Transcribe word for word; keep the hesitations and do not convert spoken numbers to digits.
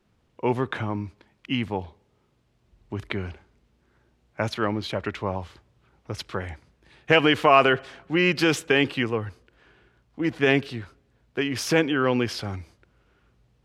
overcome evil with good. That's Romans chapter twelve. Let's pray. Heavenly Father, we just thank you, Lord. We thank you that you sent your only Son